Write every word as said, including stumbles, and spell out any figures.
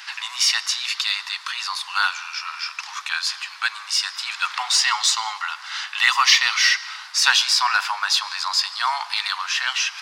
L'initiative qui a été prise en ce moment-là, je, je, je trouve que c'est une bonne initiative de penser ensemble les recherches s'agissant de la formation des enseignants et les recherches